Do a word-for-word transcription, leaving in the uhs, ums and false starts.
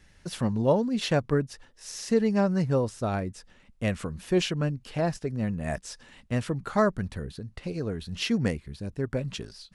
from lonely shepherds sitting on the hillsides, and from fishermen casting their nets, and from carpenters and tailors and shoemakers at their benches.